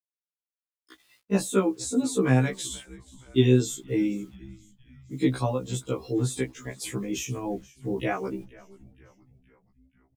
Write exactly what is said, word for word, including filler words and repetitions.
Yeah, so cinesomatics is a, you could call it just a holistic transformational modality.